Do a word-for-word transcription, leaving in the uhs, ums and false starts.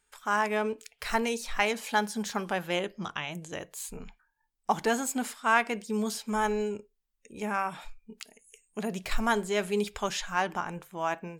Frage, kann ich Heilpflanzen schon bei Welpen einsetzen? Auch das ist eine Frage, die muss man, ja, oder die kann man sehr wenig pauschal beantworten.